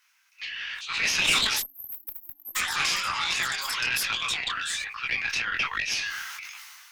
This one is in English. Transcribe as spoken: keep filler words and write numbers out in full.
Okay, Central. Territorial status of orders, including the territories.